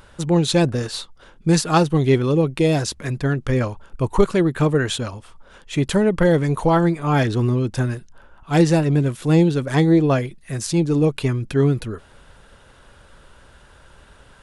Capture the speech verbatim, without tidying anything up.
Osborne said this. Miss Osborne gave a little gasp and turned pale, but quickly recovered herself. She turned a pair of inquiring eyes on the lieutenant, eyes that emitted flames of angry light and seemed to look him through and through.